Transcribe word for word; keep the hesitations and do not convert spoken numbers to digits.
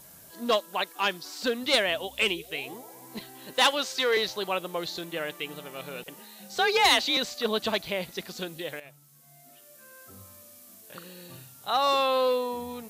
Not like I'm tsundere or anything. That was seriously one of the most tsundere things I've ever heard. So yeah, she is still a gigantic tsundere. Oh